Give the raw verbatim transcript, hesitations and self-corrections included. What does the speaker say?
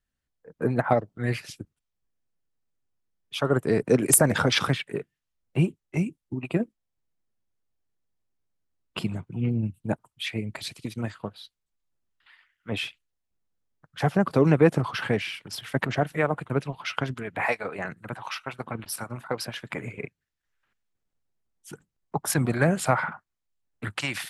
إن حرب ماشي يا ست. شجرة ايه ال- استني خش خش ايه ايه إيه؟ قولي كده. كينا مم. لا مش هي، ما كانتش هتيجي في دماغي خالص. ماشي. مش عارف، انا كنت اقول نبات الخشخاش بس مش فاكر، مش عارف ايه علاقة نبات الخشخاش ب- بحاجة، يعني نبات الخشخاش ده كنا بنستخدمه في حاجة بس أنا مش فاكر ايه هي. س- اقسم بالله صح. الكيف.